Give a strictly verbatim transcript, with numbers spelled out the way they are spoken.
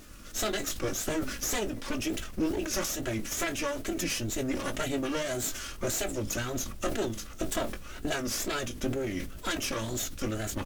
Some experts, though, say the project will exacerbate fragile conditions in the Upper Himalayas, where several towns are built atop landslide debris. I'm Charles Dullanesma.